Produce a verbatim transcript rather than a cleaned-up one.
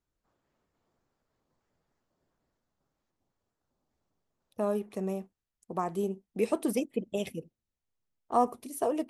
طيب تمام. وبعدين بيحطوا زيت في الاخر؟ اه كنت لسه اقول لك